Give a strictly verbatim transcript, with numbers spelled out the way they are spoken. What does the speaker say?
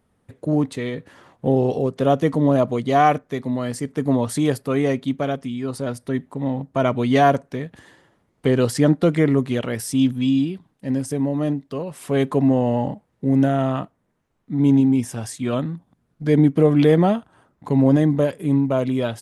escuche o, o trate como de apoyarte, como decirte como sí, estoy aquí para ti, o sea, estoy como para apoyarte, pero siento que lo que recibí en ese momento fue como una minimización de mi problema, como una inva- invalidación